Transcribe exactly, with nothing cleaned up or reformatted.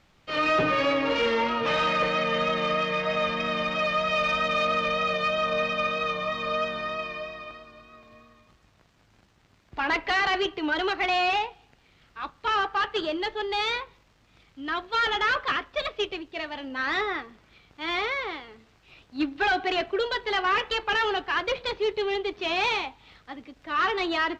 பணக்கார வீட்டு மருமகளே, அப்பாவை பார்த்து என்ன சொன்ன? நவ்வாலடாவுக்கு அர்ச்சனை சீட்டு விக்கிறவரன்னா? இவ்வளவு பெரிய குடும்பத்துல வாழ்க்கை படம் உனக்கு அதிர்ஷ்ட சீட்டு விழுந்துச்சே, அதுக்கு காரணம் யாரு